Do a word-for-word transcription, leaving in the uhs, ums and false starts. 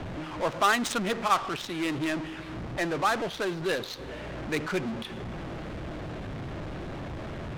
or find some hypocrisy in him. And the Bible says this, they couldn't.